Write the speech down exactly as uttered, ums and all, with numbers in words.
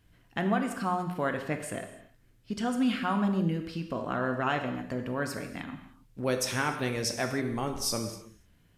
and what he's calling for to fix it. He tells me how many new people are arriving at their doors right now. What's happening is every month some